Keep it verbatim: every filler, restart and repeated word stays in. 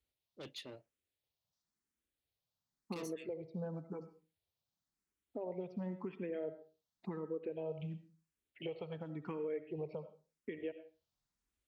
अच्छा। हाँ, कैसे? मतलब इसमें मतलब हाँ, मतलब इसमें कुछ नहीं यार, थोड़ा बहुत है ना डीप फिलोसॉफिकल लिखा हुआ है कि मतलब इंडिया